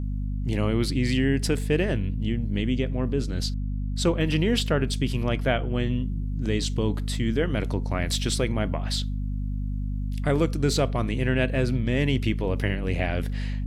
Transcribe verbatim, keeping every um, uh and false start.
you know, it was easier to fit in. You'd maybe get more business. So engineers started speaking like that when they spoke to their medical clients, just like my boss. I looked this up on the internet, as many people apparently have,